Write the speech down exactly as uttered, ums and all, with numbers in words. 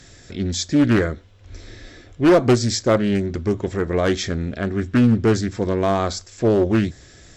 in studio. We are busy studying the book of Revelation, and we've been busy for the last four weeks.